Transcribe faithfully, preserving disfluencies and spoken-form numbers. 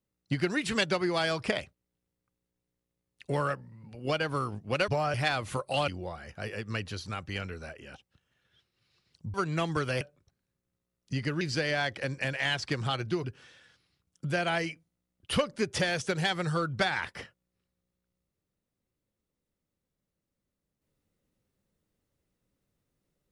You can reach him at W I L K or whatever whatever I have for audio Y. I, it might just not be under that yet. Whatever number they, you can read Zayak and, and ask him how to do it. That I took the test and haven't heard back.